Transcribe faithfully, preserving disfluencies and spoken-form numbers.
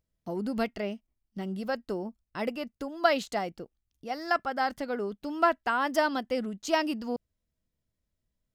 ಹೌದು ಭಟ್ರೇ, ನಂಗಿವತ್ತು ಅಡ್ಗೆ ತುಂಬಾ ಇಷ್ಟ ಆಯ್ತು. ಎಲ್ಲ ಪದಾರ್ಥಗಳೂ ತುಂಬಾ ತಾಜಾ ಮತ್ತೆ ರುಚ್ಯಾಗಿದ್ವು.